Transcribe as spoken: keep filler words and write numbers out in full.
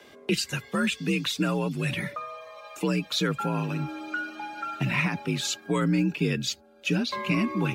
It's the first big snow of winter. Flakes are falling, and happy, squirming kids just can't wait.